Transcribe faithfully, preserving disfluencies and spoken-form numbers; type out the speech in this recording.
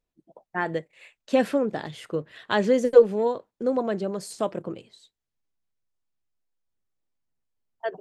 Nada, que é fantástico. Às vezes eu vou no Mama Jama só pra comer isso.